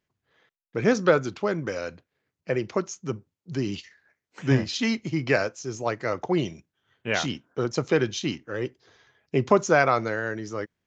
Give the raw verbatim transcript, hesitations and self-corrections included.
But his bed's a twin bed, and he puts the the the sheet he gets is like a queen yeah. sheet. It's a fitted sheet, right? And he puts that on there, and he's like,